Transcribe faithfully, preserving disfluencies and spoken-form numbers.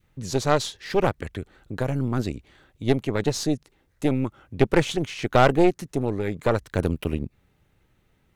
زٕ ساس شُراہ پٮ۪ٹھٕ گرن منٛزٕے ییٚمہِ کہِ وجہ سۭتۍ تِم ڈپریشنٕکۍ شِکار گٔیہِ تہٕ تِمو لٲگۍ غلط قدم تُلٕنۍ۔